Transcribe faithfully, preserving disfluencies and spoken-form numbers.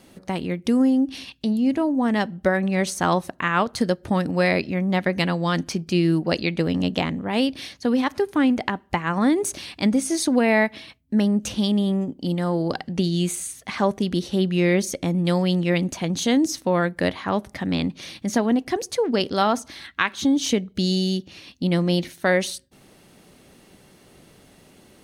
that you're doing, and you don't want to burn yourself out to the point where you're never going to want to do what you're doing again, right? So we have to find a balance, and this is where maintaining, you know, these healthy behaviors and knowing your intentions for good health come in. And so when it comes to weight loss, action should be, you know, made first